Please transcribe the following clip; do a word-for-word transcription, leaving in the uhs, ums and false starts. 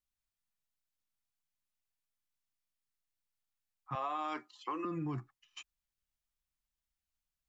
아, 저는 뭐